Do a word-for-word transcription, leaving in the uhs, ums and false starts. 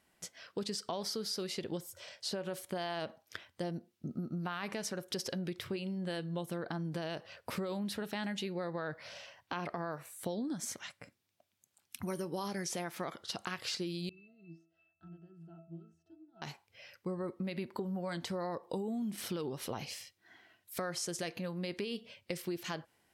which is also associated with sort of the the MAGA, sort of just in between the mother and the crone sort of energy, where we're at our fullness, like where the water's there for to actually use, and it is that wisdom, like where we're maybe going more into our own flow of life, versus like, you know, maybe if we've had